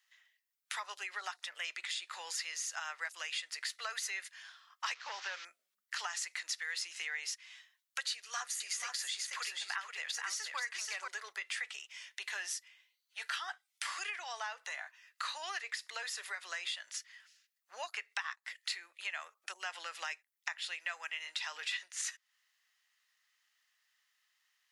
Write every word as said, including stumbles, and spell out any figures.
probably reluctantly because she calls his uh, revelations explosive. I call them classic conspiracy theories. But she loves these she things, loves so she's putting them out there. So this is where it can get a little bit tricky, because you can't put it all out there, call it explosive revelations, walk it back to, you know, the level of, like, actually no one in intelligence